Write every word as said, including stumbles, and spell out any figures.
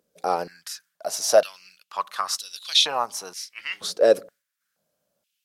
And as I said on the podcast, uh, the question and answers, mm-hmm. uh, the